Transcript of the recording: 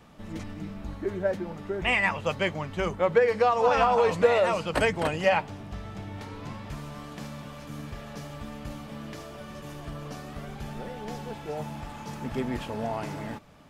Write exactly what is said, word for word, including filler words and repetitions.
Who happy on the trip? Man, that was a big one, too. A big one got away, oh, always man, does. That was a big one, yeah. Let me give you some wine here.